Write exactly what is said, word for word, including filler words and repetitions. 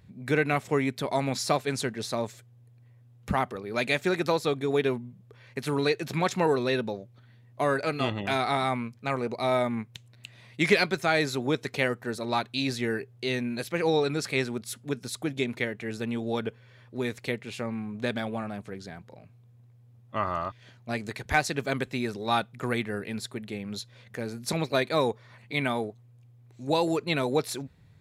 good enough for you to almost self-insert yourself properly. Like I feel like it's also a good way to it's a relate it's much more relatable or uh, no mm-hmm. uh, um not relatable um you can empathize with the characters a lot easier in especially well, in this case with with the Squid Game characters than you would with characters from Dead Man one oh nine, for example. Uh-huh. Like the capacity of empathy is a lot greater in Squid Games because it's almost like, oh, you know, what would you know what's